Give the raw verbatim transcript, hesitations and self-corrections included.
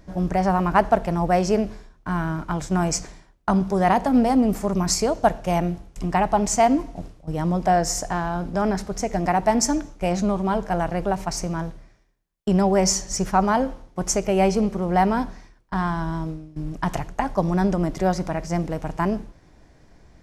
compresa d'amagat perquè no ho vegin els nois. Empoderar també amb informació perquè encara pensem, o hi ha moltes dones potser que encara pensen que és normal que la regla faci mal. I no ho és. Si fa mal, pot ser que hi hagi un problema a tractar, com una endometriosi, per exemple. I per tant,